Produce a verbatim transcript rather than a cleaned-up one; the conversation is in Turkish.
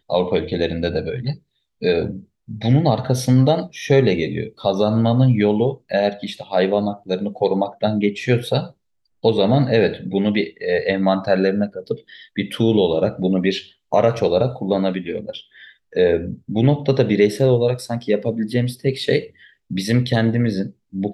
Avrupa ülkelerinde de böyle. Ee, Bunun arkasından şöyle geliyor. Kazanmanın yolu eğer ki işte hayvan haklarını korumaktan geçiyorsa o zaman evet bunu bir e, envanterlerine katıp bir tool olarak bunu bir araç olarak kullanabiliyorlar. Ee, bu noktada bireysel olarak sanki yapabileceğimiz tek şey bizim kendimizin bu